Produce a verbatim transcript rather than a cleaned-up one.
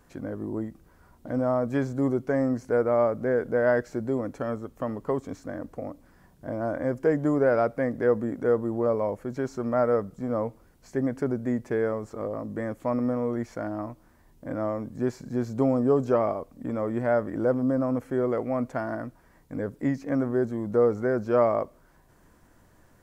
every week, and uh, just do the things that uh, they're, they're asked to do in terms of from a coaching standpoint. And uh, if they do that, I think they'll be they'll be well off. It's just a matter of you know sticking to the details, uh, being fundamentally sound, and um, just just doing your job. You know, you have eleven men on the field at one time, and if each individual does their job,